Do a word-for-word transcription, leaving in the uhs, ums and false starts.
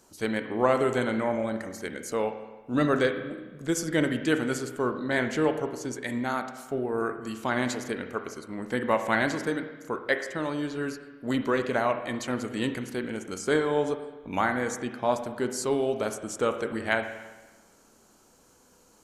statement rather than a normal income statement. So remember that this is going to be different. This is for managerial purposes and not for the financial statement purposes. When we think about financial statement for external users, we break it out in terms of the income statement as the sales minus the cost of goods sold. That's the stuff that we had